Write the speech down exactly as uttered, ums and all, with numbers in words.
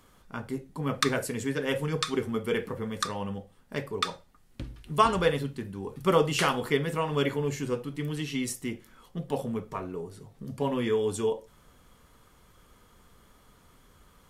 anche come applicazioni sui telefoni oppure come vero e proprio metronomo. Eccolo qua. Vanno bene tutte e due, però diciamo che il metronomo è riconosciuto a tutti i musicisti un po' come palloso, un po' noioso.